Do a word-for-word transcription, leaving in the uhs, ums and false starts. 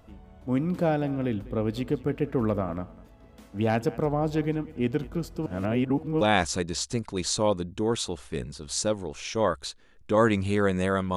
മുൻകാലങ്ങളിൽ പ്രവചിക്കപ്പെട്ടിട്ടുള്ളതാണ്. വ്യാജപ്രവാചകനും എതിർക്രിസ്തുവായി I distinctly saw the dorsal fins of several sharks darting here and there among